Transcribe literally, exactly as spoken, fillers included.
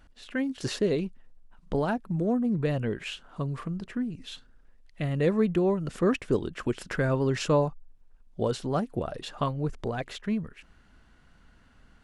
Strange to say, black mourning banners hung from the trees, and every door in the first village which the travelers saw was likewise hung with black streamers.